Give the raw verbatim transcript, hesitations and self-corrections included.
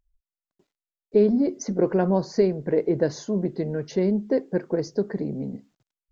Egli si proclamò sempre e da subito innocente per questo crimine.